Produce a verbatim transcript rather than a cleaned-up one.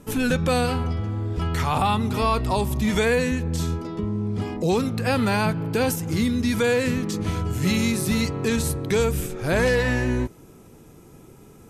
Flipper kam grad auf die Welt und er merkt, dass ihm die Welt, wie sie ist, gefällt.